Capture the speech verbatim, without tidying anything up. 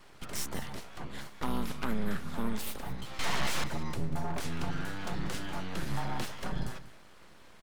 Texter av Anna Hansson.